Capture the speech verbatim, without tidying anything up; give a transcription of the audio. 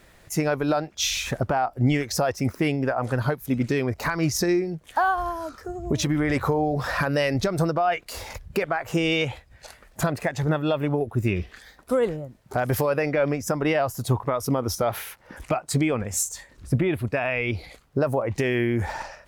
Over lunch about a new exciting thing that I'm going to hopefully be doing with Cami soon. Oh, cool. Which would be really cool. And then jumped on the bike, get back here, time to catch up and have a lovely walk with you. Brilliant. Uh, before I then go and meet somebody else to talk about some other stuff. But to be honest, it's a beautiful day, love what I do,